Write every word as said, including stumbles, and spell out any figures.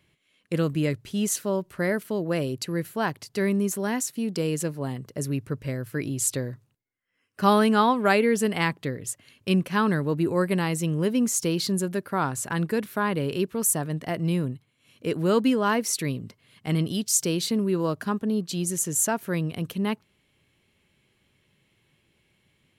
It'll be a peaceful, prayerful way to reflect during these last few days of Lent as we prepare for Easter. Calling all writers and actors, Encounter will be organizing Living Stations of the Cross on Good Friday, April seventh at noon. It will be live-streamed, and in each station we will accompany Jesus' suffering and connect